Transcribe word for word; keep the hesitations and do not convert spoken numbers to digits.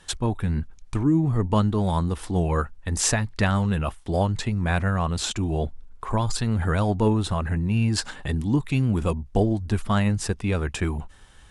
spoken, threw her bundle on the floor and sat down in a flaunting manner on a stool, crossing her elbows on her knees and looking with a bold defiance at the other two.